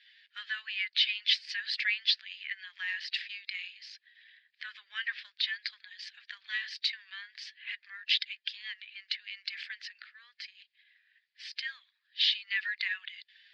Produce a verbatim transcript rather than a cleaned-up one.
Although he had changed so strangely in the last few days, though the wonderful gentleness of the last two months had merged again into indifference and cruelty, still she never doubted.